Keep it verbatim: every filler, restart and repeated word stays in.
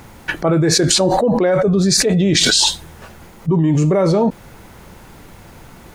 para a decepção completa dos esquerdistas. Domingos Brazão